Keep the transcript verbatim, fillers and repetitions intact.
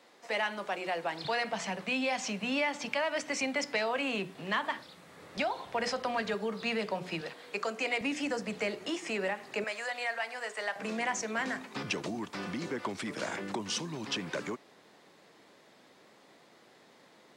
Esperando para ir al baño. Pueden pasar días y días y cada vez te sientes peor y nada. Yo, por eso tomo el yogur Vive con fibra, que contiene bífidos, Vitel y fibra, que me ayudan a ir al baño desde la primera semana. Yogur Vive con fibra, con solo ochenta y ocho...